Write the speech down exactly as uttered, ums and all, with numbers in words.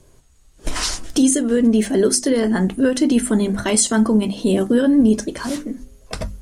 Diese würden die Verluste der Landwirte, die von den Preisschwankungen herrühren, niedrig halten.